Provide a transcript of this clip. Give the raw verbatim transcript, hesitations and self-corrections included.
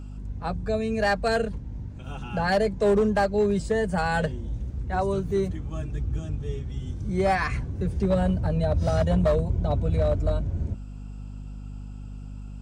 Upcoming wrapper direct तोडून टाकू विषय झाड. क्या बोलते या फिफ्टी वन आणि आपला आर्यन भाऊ दापोली गावातला